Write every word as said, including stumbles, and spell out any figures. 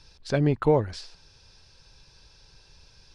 Semi-chorus.